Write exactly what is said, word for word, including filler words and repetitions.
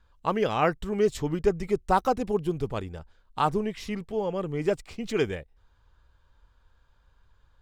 আমি আর্ট রুমে ছবিটার দিকে তাকাতে পর্যন্ত পারি না, আধুনিক শিল্প আমার মেজাজ খিঁচড়ে দেয়।